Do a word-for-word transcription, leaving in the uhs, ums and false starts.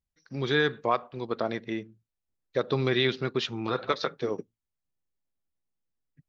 मुझे बात तुमको बतानी थी। क्या तुम मेरी उसमें कुछ मदद कर सकते हो?